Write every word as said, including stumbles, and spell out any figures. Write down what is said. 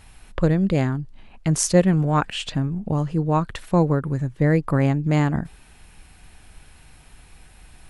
put him down, and stood and watched him while he walked forward with a very grand manner.